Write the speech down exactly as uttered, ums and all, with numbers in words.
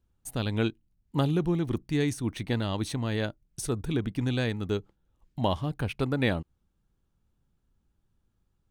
സ്ഥലങ്ങൾ നല്ലപോലെ വൃത്തിയായി സൂക്ഷിക്കാൻ ആവശ്യമായ ശ്രദ്ധ ലഭിക്കുന്നില്ല എന്നത് മഹാകഷ്ടം തന്നെയാണ്.